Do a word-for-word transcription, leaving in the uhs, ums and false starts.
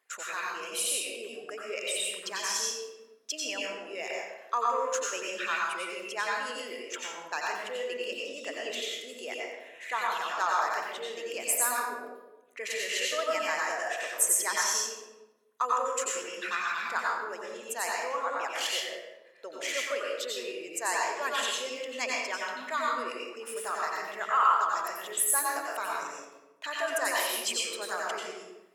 储行连续第五个月宣布加息。今年五月，澳洲储备银行决定将利率从百分之零点一的历史低点上调到百分之零点三五，这是十多年来的首次加息。澳洲储备银行行长洛伊在周二表示，董事会致力于在一段时间之内将通胀率恢复到百分之二到百分之三的范围。他正在寻求做到这一